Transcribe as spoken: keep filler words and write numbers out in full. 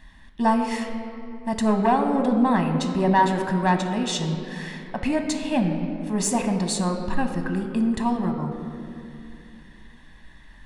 Life, that to a well-ordered mind should be a matter of congratulation, appeared to him for a second or so perfectly intolerable.